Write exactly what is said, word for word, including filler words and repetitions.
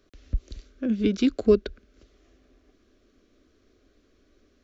введи код